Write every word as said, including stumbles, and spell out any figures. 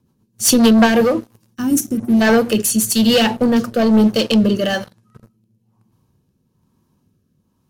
Sin embargo, ha especulado que existiría una actualmente en Belgrado.